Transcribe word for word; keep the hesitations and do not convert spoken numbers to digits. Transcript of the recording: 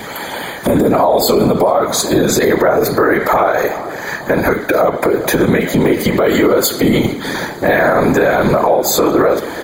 And then also in the box is a Raspberry Pi, and hooked up to the Makey Makey by U S B, and then also the Raspberry